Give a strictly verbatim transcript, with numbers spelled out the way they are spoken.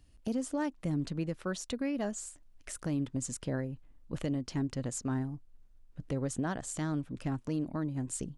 "It is like them to be the first to greet us," exclaimed Missus Carey, with an attempt at a smile. But there was not a sound from Kathleen or Nancy.